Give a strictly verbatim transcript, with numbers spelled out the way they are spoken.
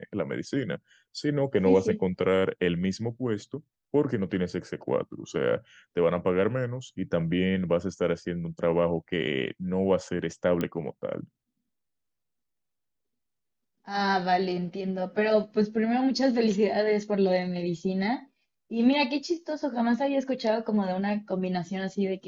la medicina, sino que no Sí, vas a sí. encontrar el mismo puesto porque no tienes exequatur, o sea, te van a pagar menos y también vas a estar haciendo un trabajo que no va a ser estable como tal. Ah, vale, entiendo. Pero pues primero muchas felicidades por lo de medicina. Y mira, qué chistoso, jamás había escuchado como de una combinación así de